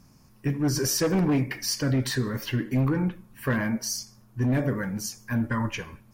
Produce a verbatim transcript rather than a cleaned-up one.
It was a seven-week study tour through England, France, the Netherlands and Belgium.